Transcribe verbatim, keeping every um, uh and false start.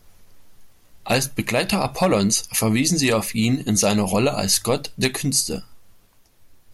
Als Begleiter Apollons verwiesen sie auf ihn in seiner Rolle als Gott der Künste.